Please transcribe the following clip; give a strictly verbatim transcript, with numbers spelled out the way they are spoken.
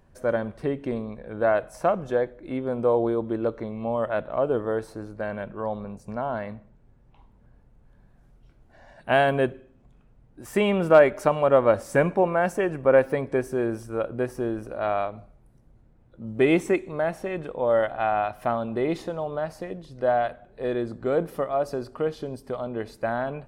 that I'm taking that subject, even though we'll be looking more at other verses than at Romans nine. And it seems like somewhat of a simple message, but I think this is this is a basic message or a foundational message that it is good for us as Christians to understand